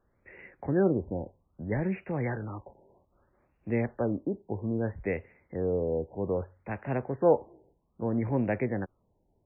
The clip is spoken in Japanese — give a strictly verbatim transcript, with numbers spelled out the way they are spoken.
このようにですね、やる人はやるなと。で、やっぱり一歩踏み出して、えー、行動したからこそ、日本だけじゃなく